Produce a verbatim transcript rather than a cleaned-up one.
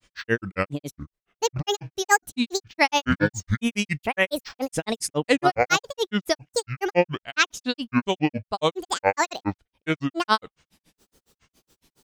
share that. T V trays. T V trays. And Sonic slow. I think so. Actually, the little bug. Is it not?